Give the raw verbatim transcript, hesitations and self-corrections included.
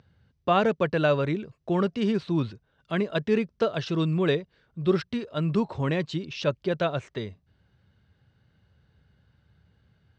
पारपटलावरील कोणतीही सूज आणि अतिरिक्त अश्रूंमुळे दृष्टी अंधुक होण्याची शक्यता असते.